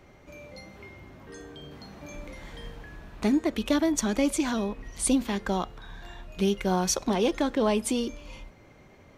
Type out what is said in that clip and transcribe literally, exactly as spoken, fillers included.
等特別嘉賓坐低之後，先發覺呢個縮埋一角嘅位置，